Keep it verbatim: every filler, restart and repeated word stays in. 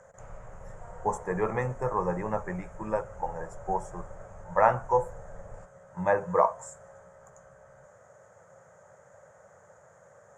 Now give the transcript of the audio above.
Posteriormente rodaría una película con el esposo Bancroft, Mel Brooks.